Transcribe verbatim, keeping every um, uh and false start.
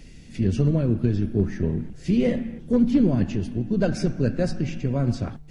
Fie să nu mai lucreze cu offshore-ul, fie continuă acest lucru, dar să plătească și ceva în țară.